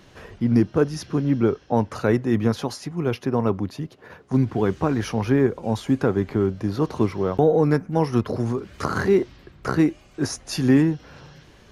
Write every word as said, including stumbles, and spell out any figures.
Il n'est pas disponible en trade et bien sûr si vous l'achetez dans la boutique, vous ne pourrez pas l'échanger ensuite avec euh, des autres joueurs. Bon, honnêtement je le trouve très très stylé.